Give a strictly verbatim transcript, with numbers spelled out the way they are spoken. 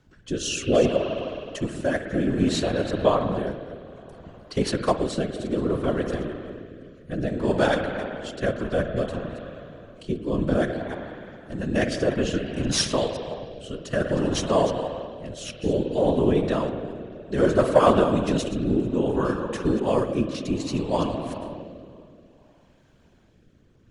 Just swipe up to factory reset at the bottom there. Takes a couple seconds to get rid of everything. And then go back, just tap the back button. Keep going back. And the next step is install. So tap on install and scroll all the way down. There's the file that we just moved over to our H T C One.